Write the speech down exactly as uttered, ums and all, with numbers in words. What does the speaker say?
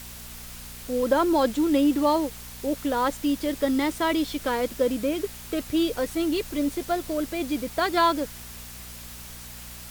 ओह्दा मौजू नेईं डुआओ। ओह् क्लास टीचर कन्नै साढ़ी शिकायत करी देग ते फ्ही असें गी प्रिंसिपल कोल भेजी दित्ता जाग।